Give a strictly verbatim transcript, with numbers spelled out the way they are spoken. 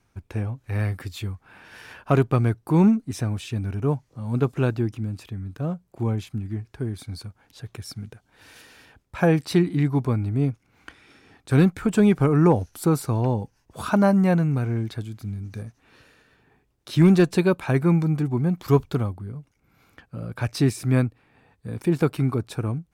같아요. 예, 그죠. 하룻밤의 꿈 이상우 씨의 노래로 원더풀 라디오 김현철입니다. 구월 십육일 토요일 순서 시작했습니다. 팔칠일구 번님이 저는 표정이 별로 없어서 화났냐는 말을 자주 듣는데 기운 자체가 밝은 분들 보면 부럽더라고요. 어, 같이 있으면 필터 킨 것처럼